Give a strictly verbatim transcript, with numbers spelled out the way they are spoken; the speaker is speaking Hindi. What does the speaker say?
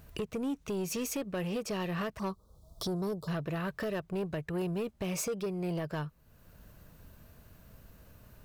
इतनी तेजी से बढ़े जा रहा था कि मैं घबराकर अपने बटुए में पैसे गिनने लगा।